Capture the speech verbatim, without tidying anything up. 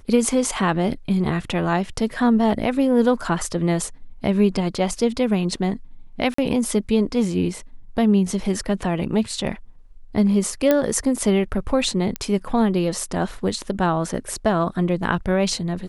It is his habit in afterlife to combat every little costiveness, every digestive derangement, every incipient disease by means of his cathartic mixture, and his skill is considered proportionate to the quantity of stuff which the bowels expel under the operation of